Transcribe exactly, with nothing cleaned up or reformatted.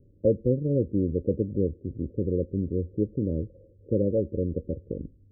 El pes relatiu de aquest exercici sobre la puntuació final serà del trenta per cent.